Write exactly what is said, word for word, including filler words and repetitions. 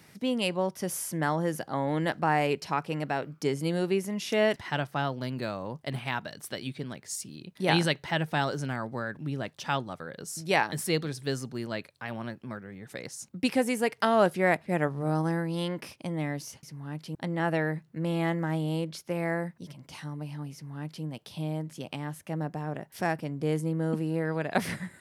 being able to smell his own by talking about Disney movies and shit. Pedophile lingo and habits that you can like see. Yeah. And he's like, pedophile isn't our word. We like child lover is. Yeah. And Stabler's visibly like, I want to murder your face. Because he's like, oh, if you're, if you're at a roller rink and there's he's watching another man my age there, you can tell by how he's watching the kids. You ask him about a fucking Disney movie or whatever.